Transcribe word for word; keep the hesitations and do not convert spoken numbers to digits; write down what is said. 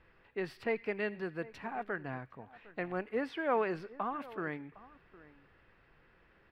is taken into the tabernacle. And when Israel is offering